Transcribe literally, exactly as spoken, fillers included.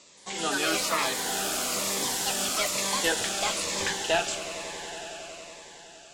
On the other side. Yep. Catch.